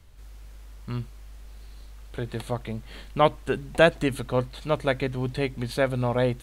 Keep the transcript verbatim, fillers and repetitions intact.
Hmm. Pretty fucking... Not th that difficult. Not like it would take me seven or eight.